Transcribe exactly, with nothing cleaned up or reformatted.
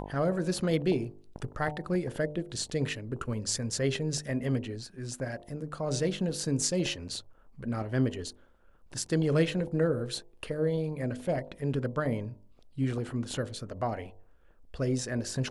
However this may be, the practically effective distinction between sensations and images is that in the causation of sensations, but not of images, the stimulation of nerves carrying an effect into the brain, usually from the surface of the body, plays an essential